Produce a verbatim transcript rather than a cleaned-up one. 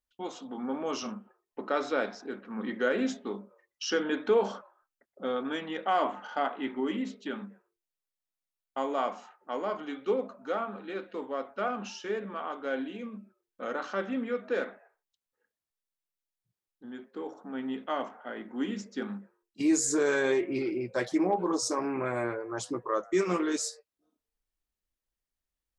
способом мы можем показать этому эгоисту, шемитох ныне ав ха эгоистин, алав, алав лидок гам летоватам шельма агалим рахавим йотер. Митох ныне ав ха эгоистин. Из, и, и таким образом, значит, мы продвинулись